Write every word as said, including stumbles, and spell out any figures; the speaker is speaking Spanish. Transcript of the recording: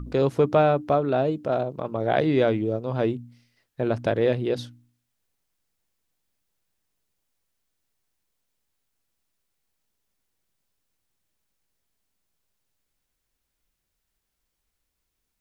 quedó fue para hablar y para amagar y ayudarnos ahí en las tareas y eso.